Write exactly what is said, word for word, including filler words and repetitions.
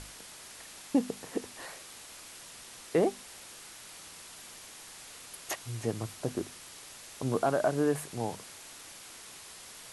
え全然全く。もう、あれ、あれです。もう、